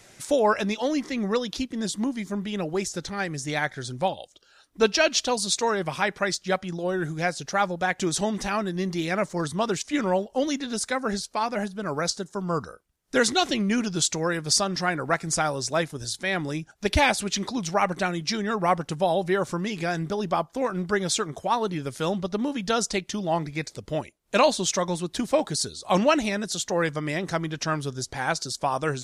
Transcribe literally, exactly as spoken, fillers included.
For, and the only thing really keeping this movie from being a waste of time is the actors involved. The judge tells the story of a high-priced yuppie lawyer who has to travel back to his hometown in Indiana for his mother's funeral, only to discover his father has been arrested for murder. There's nothing new to the story of a son trying to reconcile his life with his family. The cast, which includes Robert Downey Junior, Robert Duvall, Vera Farmiga, and Billy Bob Thornton, bring a certain quality to the film, but the movie does take too long to get to the point. It also struggles with two focuses. On one hand, it's a story of a man coming to terms with his past, his father, his